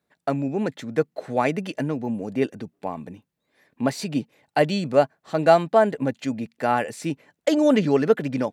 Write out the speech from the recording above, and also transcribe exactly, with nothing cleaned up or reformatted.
ꯑꯃꯨꯕ ꯃꯆꯨꯗ ꯈ꯭ꯋꯥꯏꯗꯒꯤ ꯑꯅꯧꯕ ꯃꯣꯗꯦꯜ ꯑꯗꯨ ꯄꯥꯝꯕꯅꯤ꯫ ꯃꯁꯤꯒꯤ ꯑꯔꯤꯕ ꯍꯪꯒꯥꯝꯄꯥꯜ ꯃꯆꯨꯒꯤ ꯀꯥꯔ ꯑꯁꯤ ꯑꯩꯉꯣꯟꯗ ꯌꯣꯜꯂꯤꯕ ꯀꯔꯤꯒꯤꯅꯣ?